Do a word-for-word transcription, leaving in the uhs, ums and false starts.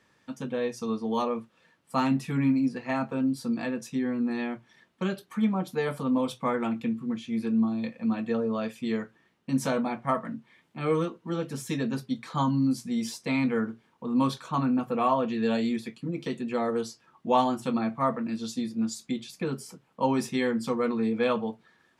today, so there's a lot of fine-tuning needs to happen, some edits here and there, but it's pretty much there for the most part, and I can pretty much use it in my in my daily life here inside of my apartment. And I would really, really like to see that this becomes the standard or the most common methodology that I use to communicate to Jarvis while inside my apartment, is just using this speech, just because it's always here and so readily available.